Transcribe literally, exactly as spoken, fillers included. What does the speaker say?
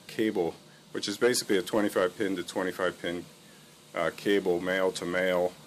cable, which is basically a twenty-five pin to twenty-five pin uh, cable, male to male,